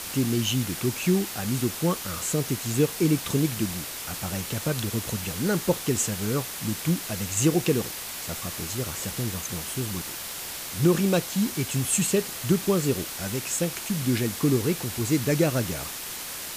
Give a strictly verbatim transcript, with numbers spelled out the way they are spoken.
T-Meiji de Tokyo a mis au point un synthétiseur électronique de goût, appareil capable de reproduire n'importe quelle saveur, le tout avec zéro calorie. Ça fera plaisir à certaines influenceuses beauté. Norimaki est une sucette deux point zéro avec cinq tubes de gel coloré composés d'agar-agar.